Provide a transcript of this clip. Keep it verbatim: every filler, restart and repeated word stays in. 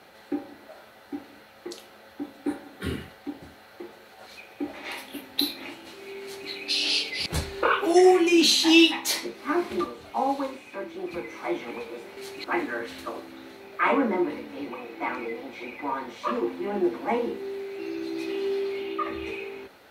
Holy shit! Harvey was always searching for treasure with his thunderstorms. I remember the day when he found an ancient bronze shield here in the glade.